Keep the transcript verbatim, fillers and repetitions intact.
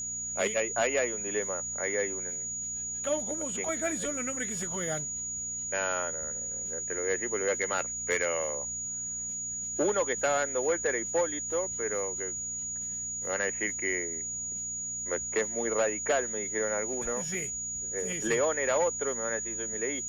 Ahí, ahí, ahí hay un dilema, ahí hay un... ¿Cómo, cómo, ¿Cuáles son los nombres que se juegan? No, no, no, no te lo voy a decir porque lo voy a quemar, pero... Uno que está dando vuelta era Hipólito, pero que me van a decir que, que es muy radical, me dijeron algunos. Sí, eh, sí, León sí. Era otro, me van a decir soy mileísta.